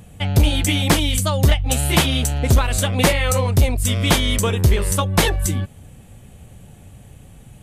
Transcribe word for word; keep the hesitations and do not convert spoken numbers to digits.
Let me be me, so let me see. They try to shut me down on M T V, but it feels so empty.